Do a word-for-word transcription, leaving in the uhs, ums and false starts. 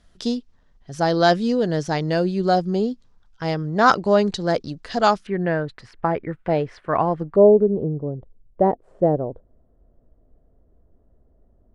Key, as I love you and as I know you love me, I am not going to let you cut off your nose to spite your face for all the gold in England. That's settled.